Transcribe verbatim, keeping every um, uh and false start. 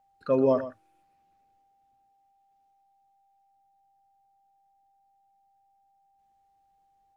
كوار.